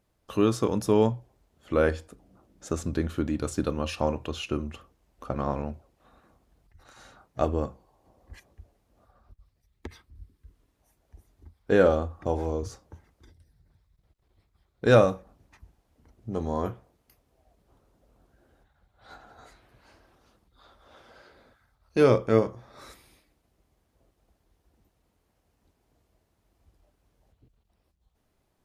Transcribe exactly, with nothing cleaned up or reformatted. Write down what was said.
Größe und so. Vielleicht ist das ein Ding für die, dass sie dann mal schauen, ob das stimmt. Keine Ahnung. Aber ja, hau raus. Ja, normal. Ja, ja.